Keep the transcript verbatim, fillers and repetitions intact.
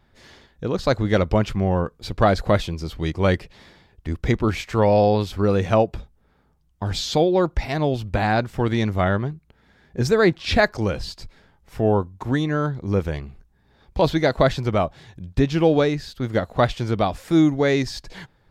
It looks like we got a bunch more surprise questions this week, like, do paper straws really help? Are solar panels bad for the environment? Is there a checklist for greener living? Plus, we got questions about digital waste. We've got questions about food waste.